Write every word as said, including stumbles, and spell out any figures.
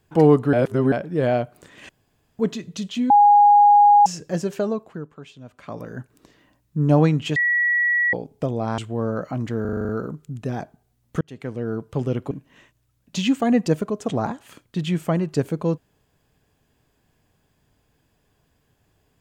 People agree. Yeah. What did, did you, as a fellow queer person of color, knowing just the lives were under that particular political, did you find it difficult to laugh? Did you find it difficult?